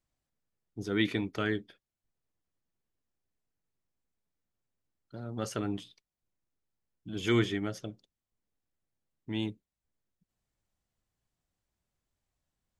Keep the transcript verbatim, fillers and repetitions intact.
ذا ويكند طيب. آه مثلا جوجي مثلا. مين؟